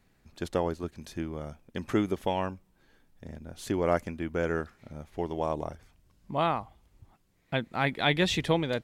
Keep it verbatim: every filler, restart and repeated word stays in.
just always looking to uh, improve the farm and uh, see what I can do better uh, for the wildlife. Wow. I, I, I guess you told me that